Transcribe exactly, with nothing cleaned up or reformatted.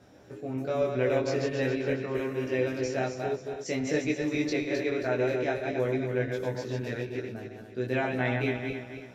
खून का और ब्लड ऑक्सीजन लेवल कंट्रोल मिल जाएगा, जिससे आपको सेंसर के थ्रू ये चेक करके बता देगा कि आपकी बॉडी में ब्लड ऑक्सीजन लेवल कितना है। तो इधर आप नाइंटी